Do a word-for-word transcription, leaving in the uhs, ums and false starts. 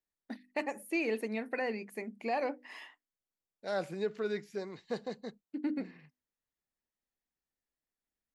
Sí, el señor Fredricksen, claro. Ah, el señor Fredricksen.